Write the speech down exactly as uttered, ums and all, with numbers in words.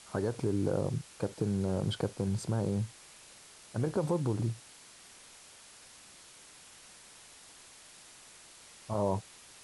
حاجات للكابتن، مش كابتن، اسمها ايه، امريكان فوتبول دي. اه